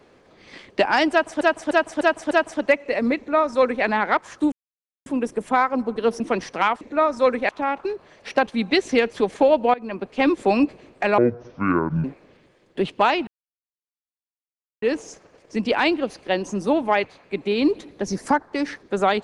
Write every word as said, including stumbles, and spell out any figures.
Der Einsatz verdeckter Ermittler soll durch eine Herabstufung des Gefahrenbegriffs von Straftäter soll durch Taten statt wie bisher zur vorbeugenden Bekämpfung erlaubt werden. Durch beides sind die Eingriffsgrenzen so weit gedehnt, dass sie faktisch beseitigt